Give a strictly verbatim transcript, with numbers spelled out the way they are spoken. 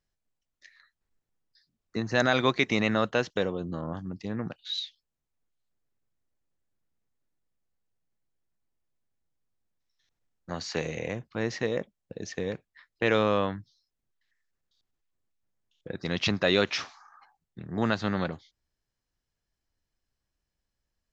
Piensa en algo que tiene notas, pero pues no, no tiene números. No sé, puede ser, puede ser. Pero, pero tiene ochenta y ocho. Ninguna es un número.